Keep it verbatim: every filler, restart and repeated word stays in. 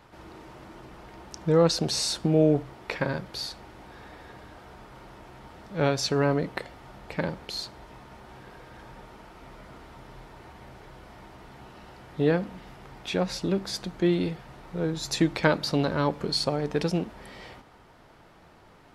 There are some small caps, uh, ceramic caps. Yeah, just looks to be those two caps on the output side. There doesn't